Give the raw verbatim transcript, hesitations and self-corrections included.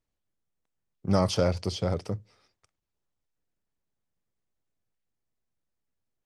No, certo, certo.